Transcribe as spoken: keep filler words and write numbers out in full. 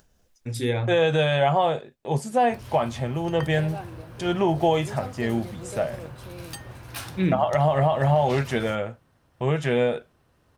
接啊，对对对，然后我是在管前路那边，就是路过一场街舞比赛，然后嗯，然后然后然后我就觉得，我就觉得。